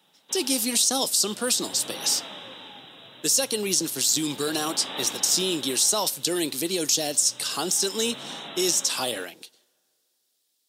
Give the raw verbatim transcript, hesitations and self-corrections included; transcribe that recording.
to give yourself some personal space. The second reason for Zoom burnout is that seeing yourself during video chats constantly is tiring.